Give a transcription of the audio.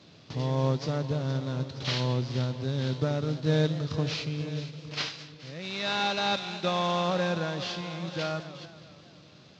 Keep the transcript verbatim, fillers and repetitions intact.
پا زدنت پا زده بر دل خوشی، ای علمدار رشیدم